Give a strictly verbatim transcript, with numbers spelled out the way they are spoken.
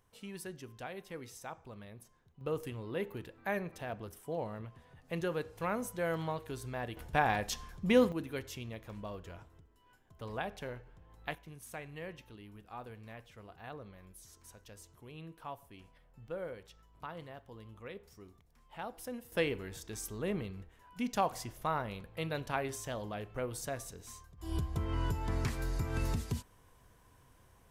usage of dietary supplements, both in liquid and tablet form, and of a transdermal cosmetic patch built with Garcinia cambogia. The latter acting synergically with other natural elements such as green coffee, birch, pineapple and grapefruit, helps and favors the slimming, detoxifying and anti-cellulite processes.